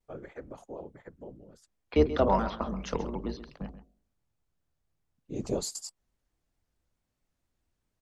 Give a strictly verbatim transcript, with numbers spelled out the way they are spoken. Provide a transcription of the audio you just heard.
بيحب اخوه او بيحب امه مثلا. اكيد طبعا يا صاحبي ان شاء الله باذن الله. اكيد يا اسطى.